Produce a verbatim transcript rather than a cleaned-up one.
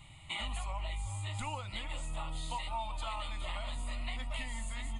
Do something. Do it, nigga. Fuck wrong with y'all niggas, man. It's King Z.